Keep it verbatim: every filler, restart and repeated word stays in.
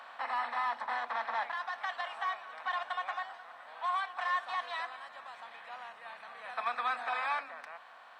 Cepat, cepat, cepat. Rapatkan barisan para teman-teman. Mohon perhatiannya. Teman-teman sekalian,